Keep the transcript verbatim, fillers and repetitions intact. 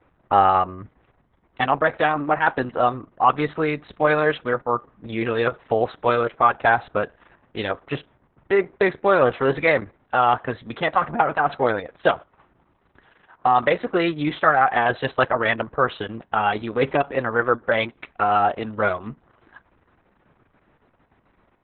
Um, and I'll break down what happens. Um, obviously, spoilers. We're, we're usually a full spoilers podcast, but, you know, just big, big spoilers for this game, because uh, we can't talk about it without spoiling it. So, um, basically, you start out as just like a random person. Uh, you wake up in a riverbank uh, in Rome.